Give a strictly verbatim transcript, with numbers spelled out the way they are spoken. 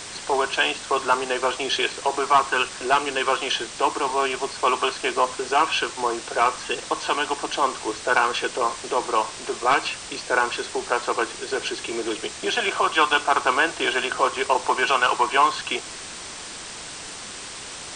społeczeństwo, dla mnie najważniejszy jest obywatel, dla mnie najważniejsze jest dobro województwa lubelskiego. Zawsze w mojej pracy od samego początku starałem się to dobro dbać i starałem się współpracować ze wszystkimi ludźmi. Jeżeli chodzi o departamenty, jeżeli chodzi o powierzone obowiązki,